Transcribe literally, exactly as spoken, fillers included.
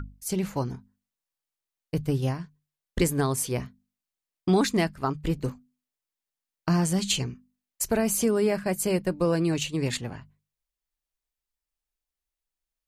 с телефону. «Это я», — призналась я. «Можно я к вам приду?» «А зачем?» — спросила я, хотя это было не очень вежливо.